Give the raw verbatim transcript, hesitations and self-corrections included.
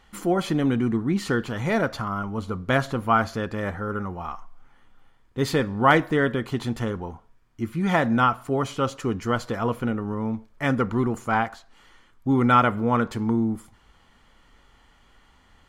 Forcing them to do the research ahead of time was the best advice that they had heard in a while. They said right there at their kitchen table, if you had not forced us to address the elephant in the room and the brutal facts, we would not have wanted to move.